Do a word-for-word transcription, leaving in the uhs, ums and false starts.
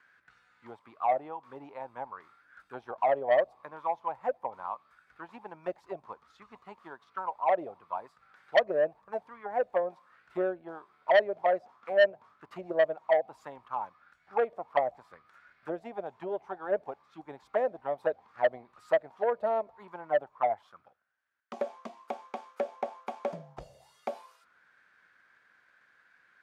U S B audio, MIDI, and memory. There's your audio outs, and there's also a headphone out. There's even a mix input, so you can take your external audio device, plug it in, and then through your headphones, hear your audio device and the T D eleven all at the same time. Great for practicing. There's even a dual trigger input, so you can expand the drum set, having a second floor tom or even another crash cymbal.